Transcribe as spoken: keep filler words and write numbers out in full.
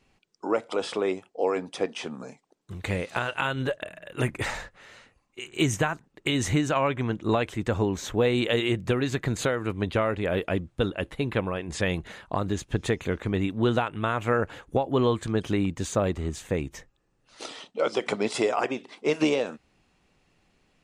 recklessly or intentionally. Okay, and, and uh, like, is that is his argument likely to hold sway? It, there is a Conservative majority, I, I, I think I'm right in saying, on this particular committee. Will that matter? What will ultimately decide his fate? The committee, I mean, in the end,